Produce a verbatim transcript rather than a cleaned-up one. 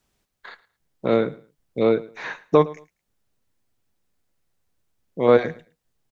Ouais, ouais. Donc, ouais.